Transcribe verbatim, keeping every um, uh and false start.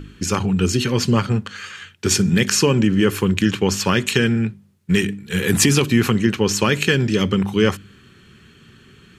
die Sache unter sich ausmachen. Das sind Nexon, die wir von Guild Wars zwei kennen. Nee, N C Soft, die wir von Guild Wars zwei kennen, die aber in Korea